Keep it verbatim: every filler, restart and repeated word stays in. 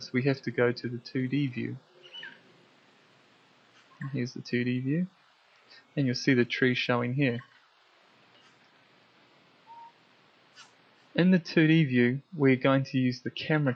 So we have to go to the two D view. Here's the two D view, and you'll see the tree showing here. In the two D view, we're going to use the camera